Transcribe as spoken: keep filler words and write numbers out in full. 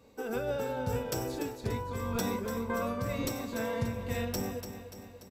to take away the worries and care.